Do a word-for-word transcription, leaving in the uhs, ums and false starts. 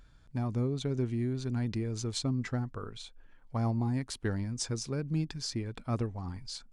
Now those are the views and ideas of some trappers, while my experience has led me to see it otherwise.